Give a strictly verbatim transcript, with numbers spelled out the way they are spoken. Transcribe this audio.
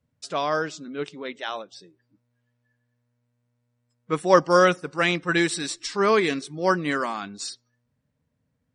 stars in the Milky Way galaxy. Before birth, the brain produces trillions more neurons